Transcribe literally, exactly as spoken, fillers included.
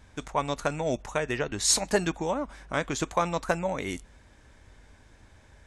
de programme d'entraînement auprès déjà de centaines de coureurs, hein, que ce programme d'entraînement est